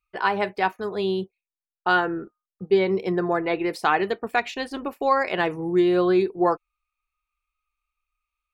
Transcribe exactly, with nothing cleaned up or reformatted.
I have definitely um, been in the more negative side of the perfectionism before, and I've really worked